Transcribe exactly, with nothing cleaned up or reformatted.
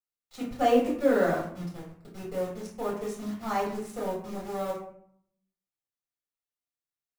She played the girl in him to rebuild his fortress and hide his soul from the world.